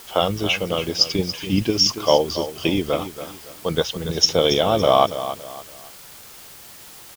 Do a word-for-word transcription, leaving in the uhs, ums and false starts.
Fernsehjournalistin Fides Krause-Brewer und des Ministerialrats